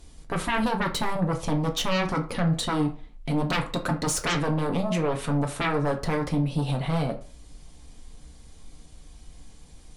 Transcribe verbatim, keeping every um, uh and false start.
Before he returned with him, the child had come to, and the doctor could discover no injury from the fall they told him he had had.